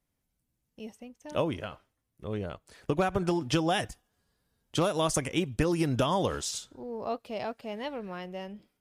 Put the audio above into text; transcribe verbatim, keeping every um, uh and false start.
You think so? Oh, yeah. Oh, yeah. Look what happened to Gillette. Gillette lost like eight billion dollars. Ooh, okay, okay. Never mind then.